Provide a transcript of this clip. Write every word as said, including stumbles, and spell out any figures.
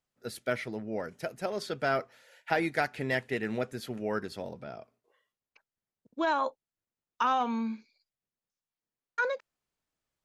a special award. Tell, tell us about how you got connected and what this award is all about. Well, um,